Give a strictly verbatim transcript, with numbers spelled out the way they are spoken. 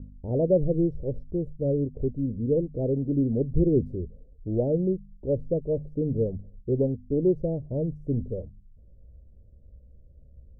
আলাদাভাবে ষষ্ঠ স্নায়ুর ক্ষতির বিরল কারণগুলির মধ্যে রয়েছে ওয়ার্নিক-কর্সাকফ সিন্ড্রোম এবং টোলোসা হান্ট সিন্ড্রোম।